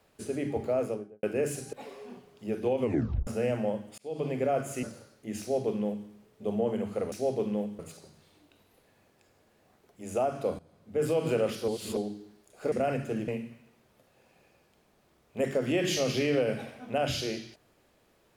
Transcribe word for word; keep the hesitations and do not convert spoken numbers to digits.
Ste vi pokazali devedesete je dovelo da imamo slobodni grad Sisak i slobodnu domovinu Hrvatsku, slobodnu Hrvatsku. I zato, bez obzira što su hrvatski branitelji, neka vječno žive naši